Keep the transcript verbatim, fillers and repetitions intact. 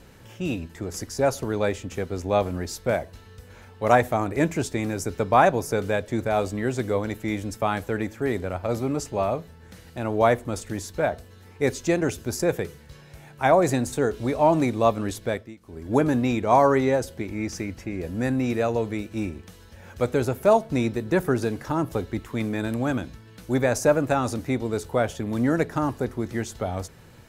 Key to a successful relationship is love and respect. What I found interesting is that the Bible said that two thousand years ago in Ephesians five thirty-three, that a husband must love and a wife must respect. It's gender specific. I always insert, we all need love and respect equally. Women need R E S P E C T and men need L O V E. But there's a felt need that differs in conflict between men and women. We've asked seven thousand people this question: when you're in a conflict with your spouse,